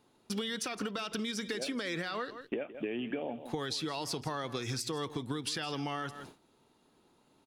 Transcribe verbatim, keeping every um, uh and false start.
when you're talking about the music that yep. you made, Howard. Yep, there you go. Of course, you're also part of a historical group, Shalimar